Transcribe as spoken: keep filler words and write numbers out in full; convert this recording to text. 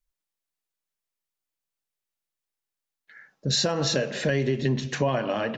The sunset faded into twilight